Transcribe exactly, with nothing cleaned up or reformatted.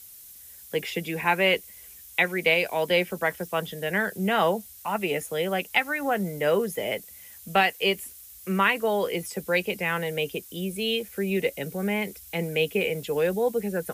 Like, should you have it every day, all day for breakfast, lunch, and dinner? No, obviously. Like, everyone knows it, but it's, my goal is to break it down and make it easy for you to implement and make it enjoyable, because that's the